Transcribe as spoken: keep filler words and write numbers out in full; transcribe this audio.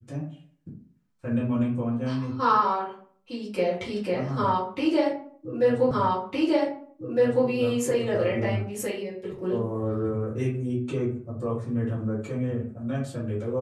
ठीक है, Sunday morning पहुंच जाएंगे। हाँ ठीक है ठीक है, है ना। हाँ ठीक है। तो मेरे मैं को हाँ ठीक है। तो मेरे मैं को भी सोच रहा यही आपको सही लग बता रहा है, दूंगा। टाइम भी सही है बिल्कुल। और एक वीक के अप्रोक्सीमेट हम रखेंगे, नेक्स्ट संडे तक